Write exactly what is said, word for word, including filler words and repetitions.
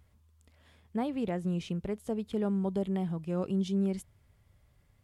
Najvýraznejším predstaviteľom moderného geoinžinierstva